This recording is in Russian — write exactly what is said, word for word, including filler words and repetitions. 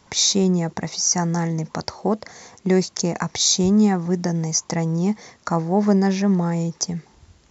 общение, профессиональный подход, легкие общения в выданной стране. Кого вы нажимаете?